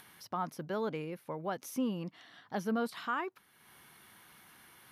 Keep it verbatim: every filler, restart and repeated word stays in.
responsibility for what's seen as the most high